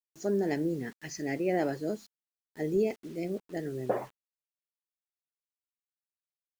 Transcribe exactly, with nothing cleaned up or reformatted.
La font de la mina a Sant Adrià de Besòs el dia deu de novembre.